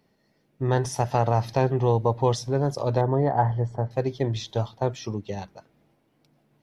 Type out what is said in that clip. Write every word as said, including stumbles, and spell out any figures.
من سفر رفتن رو با پرسیدن از آدمای اهل سفری که میشناختم شروع کردم.